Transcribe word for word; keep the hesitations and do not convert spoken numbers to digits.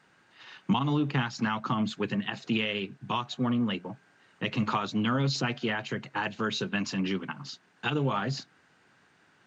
Montelukast now comes with an F D A box warning label. It can cause neuropsychiatric adverse events in juveniles. Otherwise,